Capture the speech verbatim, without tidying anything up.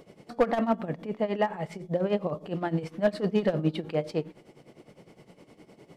કોટામાં ભરતી થયેલા આશિષ દવે હોકીમાં નેશનલ સુધી રમી ચૂક્યા છે।